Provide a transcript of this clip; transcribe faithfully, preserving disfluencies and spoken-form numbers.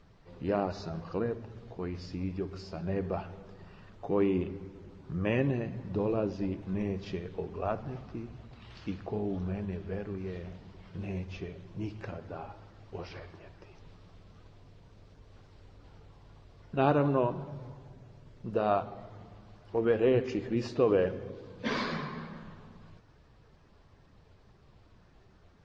Ja sam hleb koji siđog sa neba, koji mene dolazi neće ogladniti i ko u mene veruje neće nikada ožednjeti. Naravno da ove reči Hristove